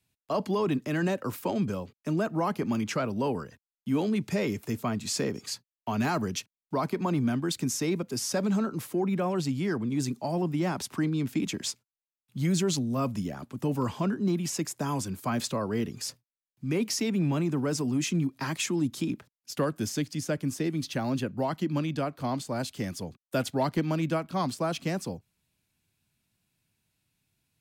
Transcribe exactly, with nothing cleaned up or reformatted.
Upload an internet or phone bill and let Rocket Money try to lower it. You only pay if they find you savings. On average, Rocket Money members can save up to seven hundred forty dollars a year when using all of the app's premium features. Users love the app with over one hundred eighty-six thousand five-star ratings. Make saving money the resolution you actually keep. Start the sixty-second savings challenge at rocketmoney.com slash cancel. That's rocketmoney.com slash cancel.